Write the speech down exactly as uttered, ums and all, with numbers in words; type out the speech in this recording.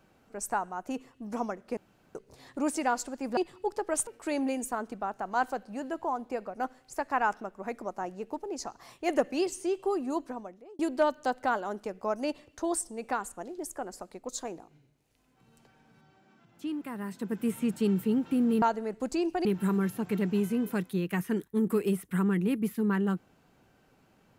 પ્રસ્તાવમાંથી ભ્રમણ કર્યું। રૂસી રાષ્ટ્રપતિ ઉક્ત પ્રસ્તાવ ક્રેમલિન શાन्ति वार्ता मार्फत युद्धको अन्त्य गर्न सकारात्मक रहेको बताइएको पनि छ। यद्यपि सीको यो भ्रमणले युद्ध तत्काल अन्त्य गर्ने ठोस निकास पनि निस्कन सकेको छैन। चीनका राष्ट्रपति सी जिनपिङ तीन दिन व्लादिमिर पुटिन पनि भ्रमण सकेर बेजिङ फर्किएका छन्। उनको यस भ्रमणले विश्वमा